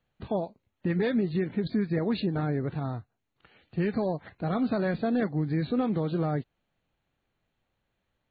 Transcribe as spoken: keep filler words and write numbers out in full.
套点白米节特殊节我是哪有个他，这套咱们上来三年估计苏南多去了。